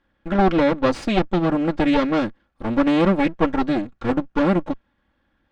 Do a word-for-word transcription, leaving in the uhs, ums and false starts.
பெங்களூர்ல பஸ் எப்போ வரும்னு தெரியாம ரொம்ப நேரம் வெயிட் பண்றது கடுப்பா இருக்கும்.